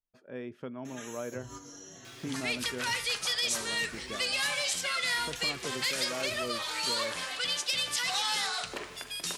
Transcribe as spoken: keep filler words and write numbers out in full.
a phenomenal writer, team manager. It's to this move. Fiona's trying to help him. It's a little was, uh, but he's getting taken out.